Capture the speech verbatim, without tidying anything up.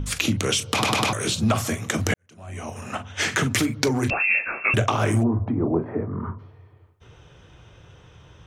Keeper's power is nothing compared to my own. Complete the ritual, and I will deal with him.